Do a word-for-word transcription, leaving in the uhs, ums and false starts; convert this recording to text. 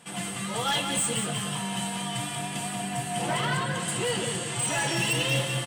お相手するの。ラウンドツー。